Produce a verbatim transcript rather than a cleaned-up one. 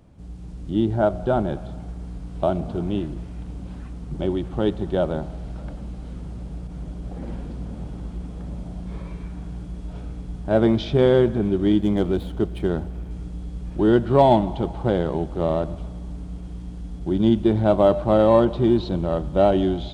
Ye have done it unto me. May we pray together. Having shared in the reading of the Scripture, we're drawn to prayer, O God. We need to have our priorities and our values